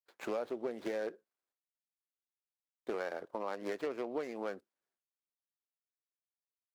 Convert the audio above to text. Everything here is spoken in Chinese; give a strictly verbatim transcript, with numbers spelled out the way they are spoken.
主要是问一些，对，也就是问一问